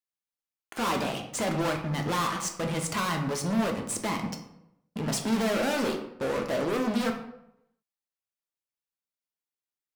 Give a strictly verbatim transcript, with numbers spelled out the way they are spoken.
"Friday," said Wharton at last, when his time was more than spent. "You must be there early, or there will be a